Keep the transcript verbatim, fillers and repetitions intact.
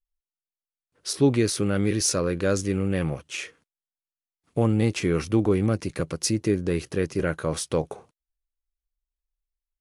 Sluge su namirisale gazdinu nemoć. On neće još dugo imati kapacitet da ih tretira kao stoku.